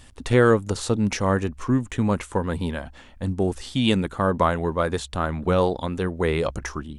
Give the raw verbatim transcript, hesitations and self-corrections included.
The terror of the sudden charge had proved too much for Mahina, and both he and the carbine were by this time well on their way up a tree.